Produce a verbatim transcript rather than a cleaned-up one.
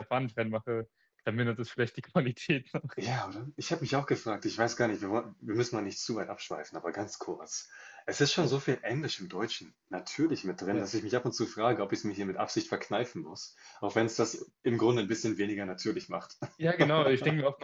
Bahnenfern mache, dann mindert das vielleicht die Qualität noch. Ja, oder? Ich habe mich auch gefragt, ich weiß gar nicht, wir, wollen, wir müssen mal nicht zu weit abschweifen, aber ganz kurz. Es ist schon so viel Englisch im Deutschen natürlich mit drin, ja. dass ich mich ab und zu frage, ob ich es mir hier mit Absicht verkneifen muss, auch wenn es das im Grunde ein bisschen weniger natürlich macht. Ja, genau. Ich denke mir auch